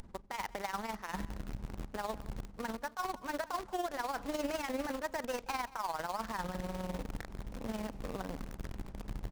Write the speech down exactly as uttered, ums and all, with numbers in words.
แตะไปแล้วไงคะแล้วมันก็ต้องมันก็ต้องพูดแล้วอ่ะพี่ไม่งั้นมันก็จะเดทแอร์ต่อแล้วอะค่ะมันมัน